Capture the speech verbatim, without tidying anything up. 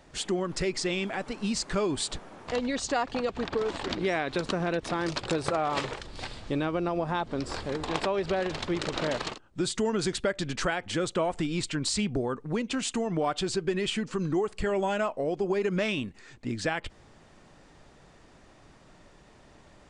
Storm takes aim at the East Coast. And you're stocking up with groceries? Yeah, just ahead of time, because um, you never know what happens. It's always better to be prepared. The storm is expected to track just off the eastern seaboard. Winter storm watches have been issued from North Carolina all the way to Maine. The exact